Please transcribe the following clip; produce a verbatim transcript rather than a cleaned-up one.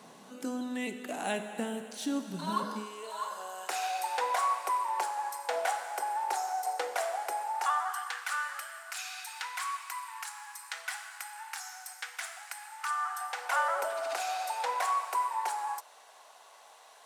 तूने काटा चुभा दिया।